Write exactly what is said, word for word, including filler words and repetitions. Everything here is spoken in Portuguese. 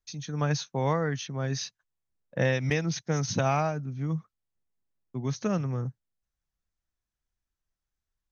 sentindo mais forte, mais é, menos cansado, viu? Tô gostando, mano.